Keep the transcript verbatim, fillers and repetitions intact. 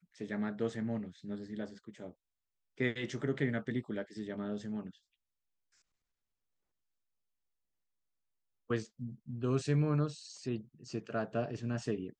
Se llama Doce monos, no sé si la has escuchado. Que de hecho creo que hay una película que se llama Doce monos. Pues Doce monos se, se trata, es una serie,